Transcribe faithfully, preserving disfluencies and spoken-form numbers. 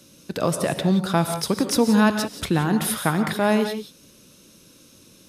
aus der Atomkraft zurückgezogen hat, plant Frankreich